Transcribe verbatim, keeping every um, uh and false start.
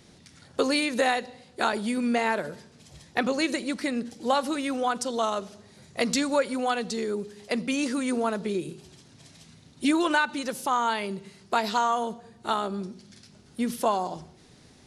Believe that uh, you matter, and believe that you can love who you want to love and do what you want to do and be who you want to be. You will not be defined by how um, you fall.